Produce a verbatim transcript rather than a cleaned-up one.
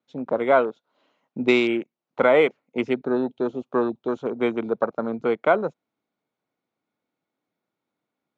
encargados de traer ese producto, esos productos eh, desde el departamento de Caldas.